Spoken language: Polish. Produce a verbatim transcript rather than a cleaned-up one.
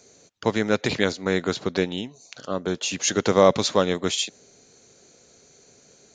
Powiem natychmiast mojej gospodyni, aby ci przygotowała posłanie w gościnnej.